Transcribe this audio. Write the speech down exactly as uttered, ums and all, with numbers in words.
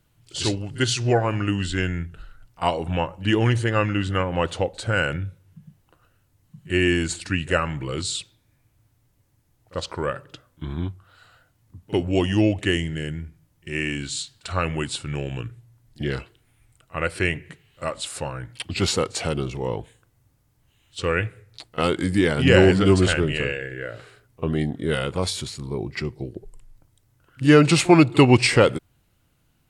So this is where I'm losing out of my... The only thing I'm losing out of my top ten is Three Gamblers. That's correct. Mm-hmm. But what you're gaining is Time Waits for Norman. Yeah. And I think that's fine. Just at ten as well. Sorry? Uh, yeah, yeah, Norm, Norman's ten, yeah, yeah, yeah. I mean, yeah, that's just a little juggle. Yeah, I just want to double check that